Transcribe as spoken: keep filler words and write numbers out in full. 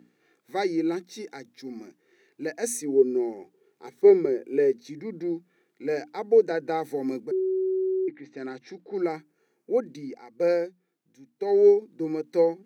va yi la tsi adzo me le esi wònɔ aƒeme le dziɖuɖu le abodada vɔ megbe. Christian Atsuku la woɖi abe dutɔwo dometɔ